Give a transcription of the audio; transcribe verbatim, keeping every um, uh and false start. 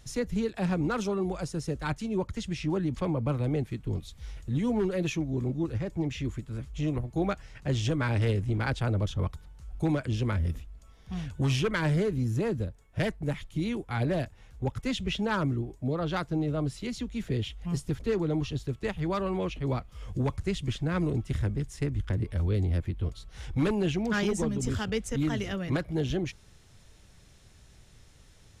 المؤسسات هي الاهم. نرجعوا للمؤسسات. اعطيني وقتاش باش يولي فما برلمان في تونس اليوم؟ انا شو نقول؟ نقول هات نمشيو في تشكيل الحكومه الجمعه هذه، ما عادش عندنا برشا وقت. حكومه الجمعه هذه والجمعه هذه زاده هات نحكيو على وقتاش باش نعملوا مراجعه النظام السياسي وكيفاش، استفتاء ولا مش استفتاء، حوار ولا ماهوش حوار، وقتاش باش نعملوا انتخابات سابقه لاوانها في تونس. ما نجموش نقعدوا انتخابات سابقه لاوانها، ما تنجمش